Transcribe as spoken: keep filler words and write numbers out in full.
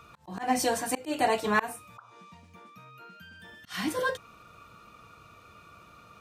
お話をさせていただきます。ハイドロ